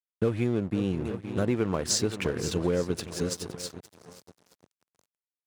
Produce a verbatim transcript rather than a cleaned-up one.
No human being, not even my sister, is aware of its existence.